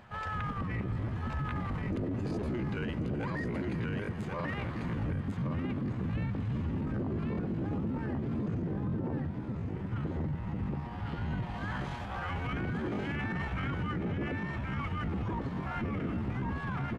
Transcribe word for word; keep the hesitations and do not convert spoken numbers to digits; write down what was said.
It's too deep. It's too deep. It's fun. It's fun.